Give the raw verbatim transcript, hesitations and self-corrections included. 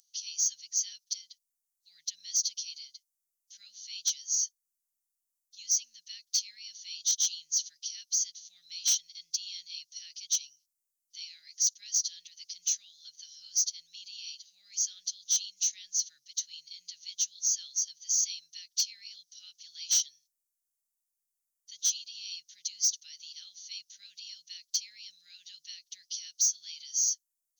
Case of exapted or domesticated prophages. Using the bacteriophage genes for capsid formation and D N A packaging, they are expressed under the control of the host and mediate horizontal gene transfer between individual cells of the same bacterial population. The G D A produced by the alpha-proteobacterium Rhodobacter capsulatus